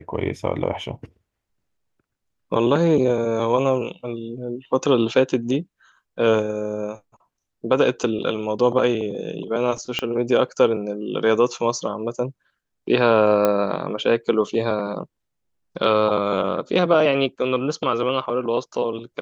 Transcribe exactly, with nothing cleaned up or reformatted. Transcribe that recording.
كويسة ولا وحشة؟ والله آه، وانا ال- الفترة اللي فاتت دي آه، بدأت ال- الموضوع بقى ي- يبان على السوشيال ميديا أكتر إن الرياضات في مصر عامة فيها مشاكل وفيها آه، فيها بقى، يعني كنا بنسمع زمان عن حوار الواسطة والكلام